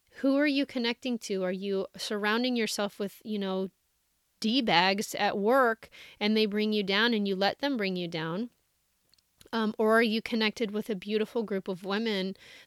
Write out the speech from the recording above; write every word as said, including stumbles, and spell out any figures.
Who are you connecting to? Are you surrounding yourself with, you know, D-bags at work and they bring you down and you let them bring you down? Um, or are you connected with a beautiful group of women